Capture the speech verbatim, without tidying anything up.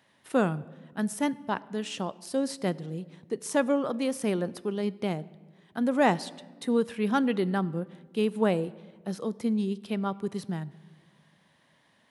firm, and sent back their shots so steadily that several of the assailants were laid dead, and the rest, two or three hundred in number, gave way as Ottigny came up with his men.